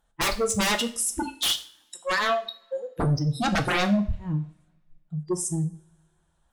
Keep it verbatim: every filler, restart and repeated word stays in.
At his magic speech, the ground opened and he began the path of descent.